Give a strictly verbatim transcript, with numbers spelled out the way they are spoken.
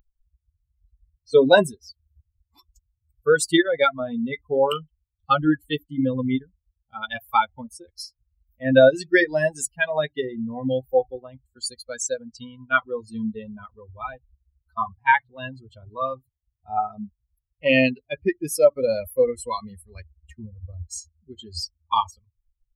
So lenses. First here, I got my Nikkor one hundred fifty millimeter uh, f five point six. And uh, this is a great lens. It's kind of like a normal focal length for six by seventeen. Not real zoomed in, not real wide. Compact lens, which I love. Um, and I picked this up at a photo swap meet for like two hundred bucks, which is awesome.